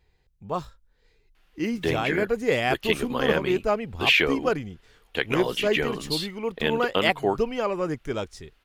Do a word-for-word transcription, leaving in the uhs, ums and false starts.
বাহ! এই জায়গাটা যে এত সুন্দর হবে তা আমি ভাবতেই পারিনি। ওয়েবসাইটের ছবিগুলোর তুলনায় একদমই আলাদা দেখতে লাগছে।